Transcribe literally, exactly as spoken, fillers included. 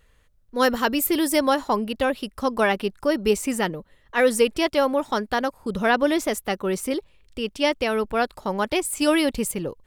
মই ভাবিছিলোঁ যে মই সংগীতৰ শিক্ষকগৰাকীতকৈ বেছি জানো আৰু যেতিয়া তেওঁ মোৰ সন্তানক শুধৰাবলৈ চেষ্টা কৰিছিল তেতিয়া তেওঁৰ ওপৰত খঙতে চিঞৰি উঠিছিলোঁ।